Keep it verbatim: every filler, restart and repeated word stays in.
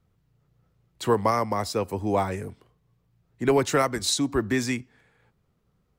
to remind myself of who I am. You know what, Trent? I've been super busy